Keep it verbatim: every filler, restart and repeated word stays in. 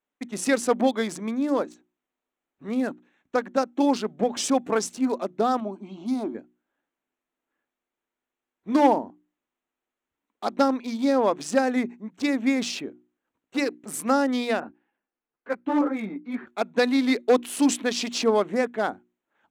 Сердце Бога изменилось? Нет. Тогда тоже Бог все простил Адаму и Еве. Но Адам и Ева взяли те вещи, те знания, которые их отдалили от сущности человека,